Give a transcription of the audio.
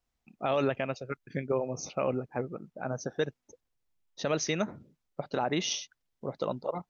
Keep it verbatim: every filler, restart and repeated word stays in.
اقول لك انا سافرت فين جوه مصر. اقول لك حبيب قلبي، انا سافرت شمال سيناء، رحت العريش ورحت الانطره.